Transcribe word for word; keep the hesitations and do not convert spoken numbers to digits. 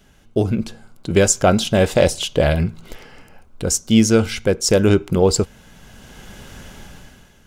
Und du wirst ganz schnell feststellen, dass diese spezielle Hypnose